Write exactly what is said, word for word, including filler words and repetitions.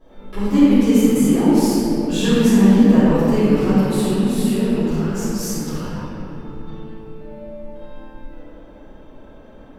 Pour débuter cette séance, je vous invite à porter votre attention sur votre axe central.